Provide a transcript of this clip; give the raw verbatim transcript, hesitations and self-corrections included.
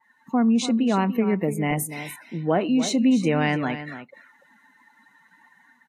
you should be on for your business, what you should be doing, like